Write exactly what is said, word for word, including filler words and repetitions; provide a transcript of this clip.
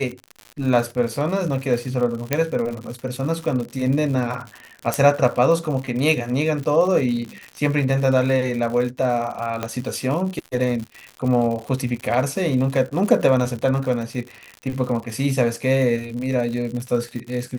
que las personas, no quiero decir solo las mujeres, pero bueno, las personas cuando tienden a, a ser atrapados como que niegan, niegan todo y siempre intentan darle la vuelta a la situación, quieren como justificarse y nunca, nunca te van a aceptar, nunca van a decir tipo como que sí, ¿sabes qué? Mira, yo me he estado escri- escribiendo